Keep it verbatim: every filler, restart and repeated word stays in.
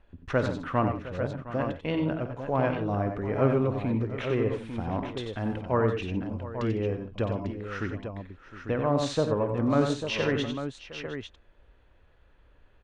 present chronicler that in a quiet library overlooking the clear fount and origin of dear Derby Creek, there are several of the most cherished